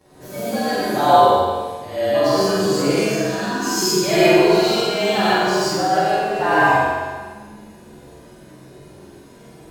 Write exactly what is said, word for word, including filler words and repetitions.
Não. É, nós temos doenças que é, hoje a gente tem a possibilidade de cuidar.